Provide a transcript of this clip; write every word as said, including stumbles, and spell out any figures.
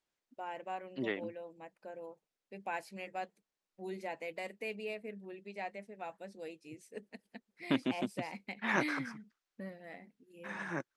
बार-बार उनको जी। बोलो मत करो, फिर पाँच मिनट बाद भूल जाते हैं, डरते भी हैं, फिर भूल भी जाते हैं, फिर वापस वही चीज़ ऐसा है। अ, ये